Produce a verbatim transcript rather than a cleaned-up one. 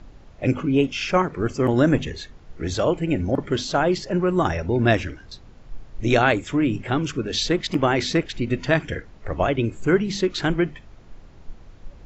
and create sharper thermal images, resulting in more precise and reliable measurements. The i three comes with a sixty by sixty detector, providing thirty-six hundred